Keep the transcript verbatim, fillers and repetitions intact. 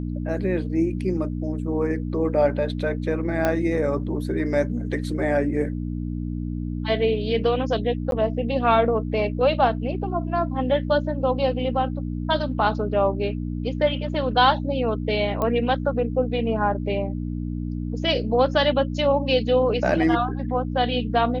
अरे री की मत पूछो, एक तो डाटा स्ट्रक्चर में आई है और दूसरी मैथमेटिक्स में आई है। अरे ये दोनों सब्जेक्ट तो वैसे भी हार्ड होते हैं, कोई बात नहीं, तुम अपना हंड्रेड परसेंट दोगे अगली बार तो पक्का तुम पास हो जाओगे। इस तरीके से उदास नहीं होते हैं और हिम्मत तो बिल्कुल भी नहीं हारते हैं। उसे बहुत सारे बच्चे होंगे जो पता इसके नहीं। अलावा भी बहुत सारी एग्जाम में